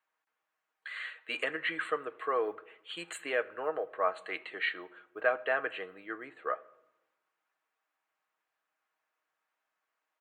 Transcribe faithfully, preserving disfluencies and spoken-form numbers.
The energy from the probe heats the abnormal prostate tissue without damaging the urethra.